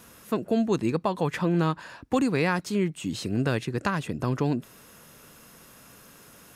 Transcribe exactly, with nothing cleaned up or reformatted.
公布的一个报告称呢，玻利维亚近日举行的这个大选当中，